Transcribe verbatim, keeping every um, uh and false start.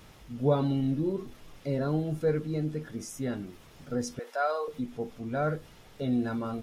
Guðmundur era un ferviente cristiano, respetado y popular en la Mancomunidad.